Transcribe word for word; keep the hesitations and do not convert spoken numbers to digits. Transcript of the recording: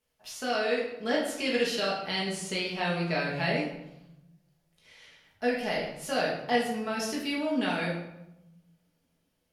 So let's give it a shot and see how we go, hey? Okay, so as most of you will know,